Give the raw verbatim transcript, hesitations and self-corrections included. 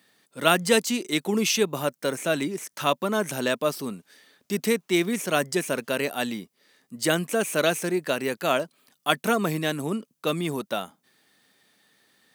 राज्याची एकोणीसशे बहात्तर साली स्थापना झाल्यापासून तिथे तेवीस राज्य सरकारे आली, ज्यांचा सरासरी कार्यकाळ अठरा महिन्यांहून कमी होता.